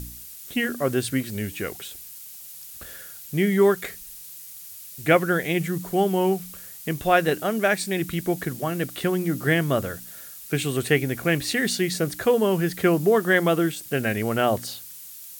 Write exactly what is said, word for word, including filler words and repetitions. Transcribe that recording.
Here are this week's news jokes. New York Governor Andrew Cuomo implied that unvaccinated people could wind up killing your grandmother. Officials are taking the claim seriously since Cuomo has killed more grandmothers than anyone else.